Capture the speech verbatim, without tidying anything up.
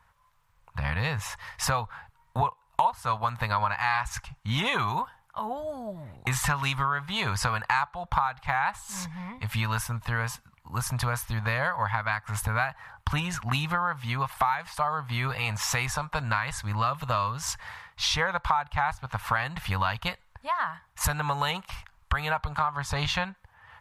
There it is. So, well, also, one thing I want to ask you oh. is to leave a review. So, in Apple Podcasts, mm-hmm. if you listen through us, listen to us through there or have access to that, please leave a review, a five-star review, and say something nice. We love those. Share the podcast with a friend if you like it. Yeah. Send them a link. Bring it up in conversation.